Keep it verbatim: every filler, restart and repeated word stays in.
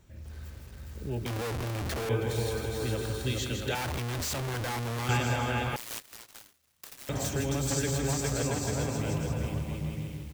We'll be working towards, you know, completion of documents somewhere down the line. Three months, six months, I don't know.